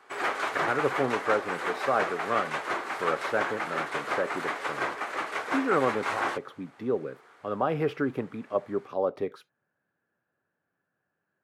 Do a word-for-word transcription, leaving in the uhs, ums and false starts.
How did the former president decide to run for a second non-consecutive term? These are some of the topics we deal with on the My History Can Beat Up Your Politics